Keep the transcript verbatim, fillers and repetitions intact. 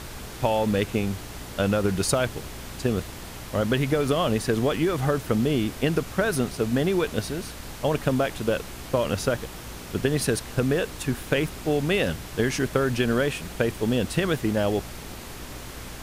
Paul making another disciple, Timothy. All right, but he goes on. He says, what you have heard from me in the presence of many witnesses. I want to come back to that thought in a second. But then he says, commit to faithful men. There's your third generation, faithful men. Timothy now will